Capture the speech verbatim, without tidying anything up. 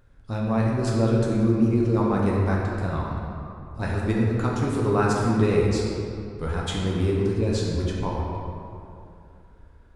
I am writing this letter to you immediately on my getting back to town. I have been in the country for the last few days. Perhaps you may be able to guess in which part.